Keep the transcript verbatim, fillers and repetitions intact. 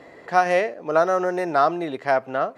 لکھا ہے مولانا انہوں نے نام نہیں لکھا ہے اپنا,